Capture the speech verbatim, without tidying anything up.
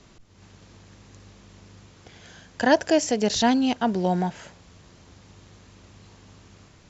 краткое содержание обломов